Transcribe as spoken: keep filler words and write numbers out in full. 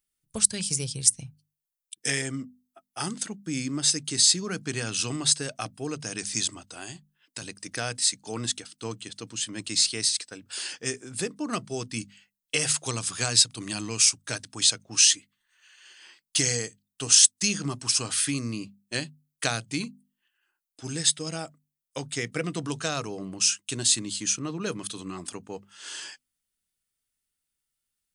Πώς το έχεις διαχειριστεί? Ε, άνθρωποι είμαστε και σίγουρα επηρεαζόμαστε από όλα τα ερεθίσματα, ε? τα λεκτικά, τις εικόνες και αυτό και αυτό που σημαίνει και οι σχέσεις κτλ. Ε, δεν μπορώ να πω ότι εύκολα βγάζεις από το μυαλό σου κάτι που έχεις ακούσει. Και το στίγμα που σου αφήνει ε, κάτι που λες τώρα, οκ, okay, πρέπει να τον μπλοκάρω όμως και να συνεχίσω να δουλεύω με αυτόν τον άνθρωπο.